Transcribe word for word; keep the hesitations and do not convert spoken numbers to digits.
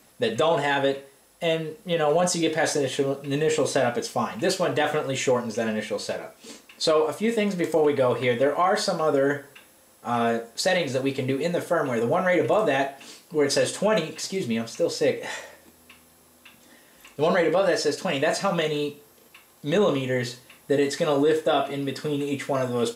that don't have it. And, you know, once you get past the initial, the initial setup, it's fine. This one definitely shortens that initial setup. So a few things before we go here. There are some other uh, settings that we can do in the firmware. The one right above that, where it says twenty, excuse me, I'm still sick. The one right above that says twenty. That's how many millimeters that it's going to lift up in between each one of those